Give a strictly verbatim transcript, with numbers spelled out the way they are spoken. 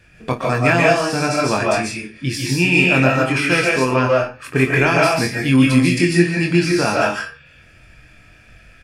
поклонялась Сарасвати, и с ней она путешествовала в прекрасных и удивительных небесах.